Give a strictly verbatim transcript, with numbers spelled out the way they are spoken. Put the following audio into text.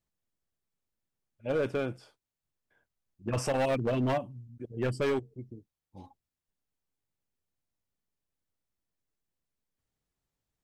Evet, evet. Yasa vardı ama yasa yoktu.